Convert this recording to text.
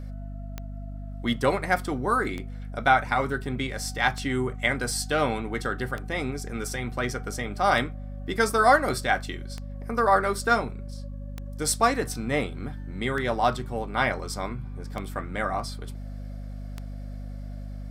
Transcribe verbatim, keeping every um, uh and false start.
We don't have to worry about how there can be a statue and a stone, which are different things, in the same place at the same time, because there are no statues, and there are no stones. Despite its name, Mereological Nihilism, this comes from meros, which